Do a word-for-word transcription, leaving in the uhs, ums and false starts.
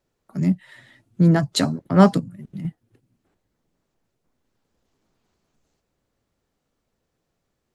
かね、になっちゃうのかなと思うよね。